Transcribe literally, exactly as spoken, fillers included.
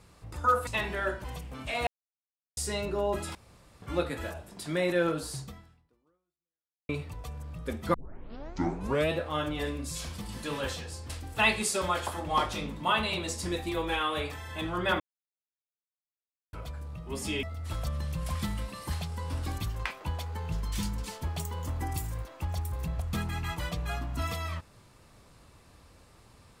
perfect tender every single time. Look at that. The tomatoes, the garlic, the red onions, delicious. Thank you so much for watching. My name is Timothy O'Malley, and remember, we'll see you.